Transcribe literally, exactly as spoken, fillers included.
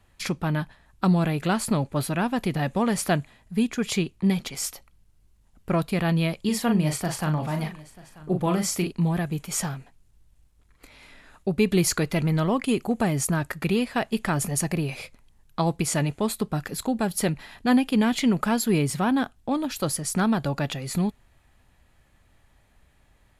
šupana, a mora i glasno upozoravati da je bolestan, vičući nečist. Protjeran je izvan mjesta stanovanja. U bolesti mora biti sam. U biblijskoj terminologiji guba je znak grijeha i kazne za grijeh, a opisani postupak s gubavcem na neki način ukazuje izvana ono što se s nama događa iznutra.